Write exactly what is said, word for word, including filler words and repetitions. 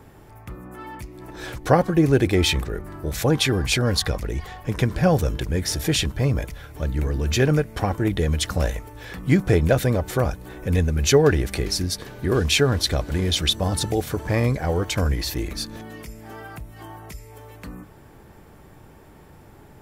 Property Litigation Group will fight your insurance company and compel them to make sufficient payment on your legitimate property damage claim. You pay nothing up front, and in the majority of cases, your insurance company is responsible for paying our attorney's fees.